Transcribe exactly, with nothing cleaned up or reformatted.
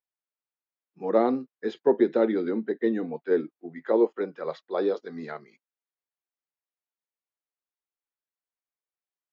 Moran es propietario de un pequeño motel ubicado frente a las playas de Miami.